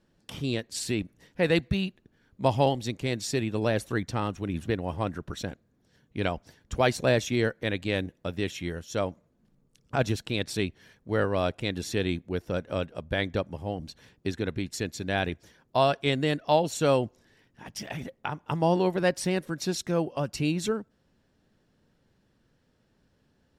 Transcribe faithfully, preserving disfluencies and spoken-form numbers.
can't see. Hey, they beat Mahomes in Kansas City the last three times when he's been one hundred percent. You know, twice last year and again uh, this year. So I just can't see where uh, Kansas City with a, a, a banged-up Mahomes is going to beat Cincinnati. Uh, and then also, I, I, I'm all over that San Francisco uh, teaser.